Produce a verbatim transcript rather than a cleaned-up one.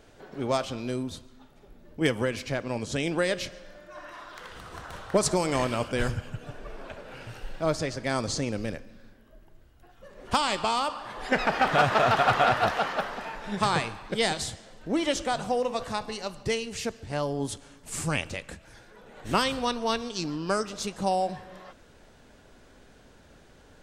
We watching the news. We have Reg Chapman on the scene. Reg, what's going on out there? It always takes a guy on the scene a minute. Hi, Bob. Hi, yes. We just got hold of a copy of Dave Chappelle's Frantic. nine one one emergency call.